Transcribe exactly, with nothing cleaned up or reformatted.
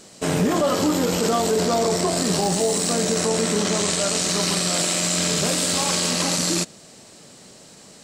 Heel erg goed is gedaan dit jaar op topniveau. Volgens mij zit wel niet hoe zelf verder.